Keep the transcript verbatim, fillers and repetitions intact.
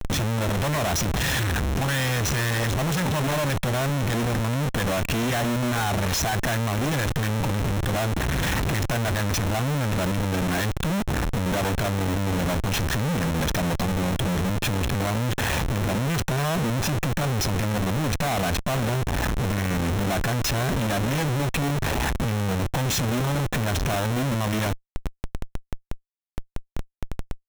Así. Pues eh, estamos en jornada electoral, querido hermano, pero aquí hay una resaca en Madrid, estoy en un comité electoral que está en la calle Serrano, en el camino del maestro, donde ha votado el uno de la oposición, y donde están votando otros muchos ciudadanos. El camino está en un hospital de Santiago de Madrid, está a la espalda de, de la cancha, y ayer Vox eh, consiguió que hasta hoy no había